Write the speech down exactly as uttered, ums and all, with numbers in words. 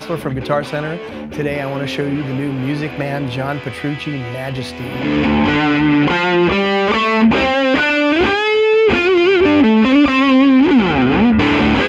From Guitar Center. Today I want to show you the new Music Man John Petrucci Majesty.